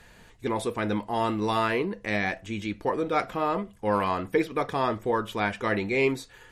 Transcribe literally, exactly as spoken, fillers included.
You can also find them online at g g portland dot com or on facebook dot com forward slash Guardian Games.